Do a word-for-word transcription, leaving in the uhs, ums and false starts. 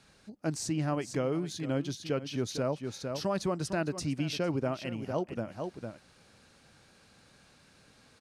and see how it goes. You know, just judge yourself. Try to understand a T V show without any help, without help, without.